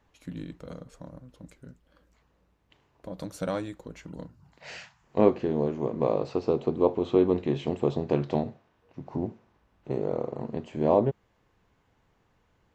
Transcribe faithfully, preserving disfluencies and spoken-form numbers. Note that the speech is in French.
particulier, pas, enfin, en tant que, pas en tant que salarié, quoi, tu vois. Ah, ok, ouais, je vois. Bah, ça, c'est à toi de voir, pose-toi les bonnes questions. De toute façon, t'as le temps, du coup, et, euh, et tu verras bien.